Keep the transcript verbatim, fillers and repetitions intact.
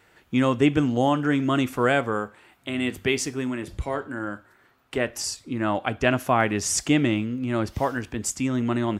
You know, they've been laundering money forever, and it's basically when his partner gets, you know, identified as skimming, you know, his partner's been stealing money on